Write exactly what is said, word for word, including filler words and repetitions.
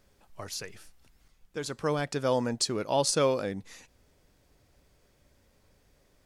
are safe. There's a proactive element to it also. And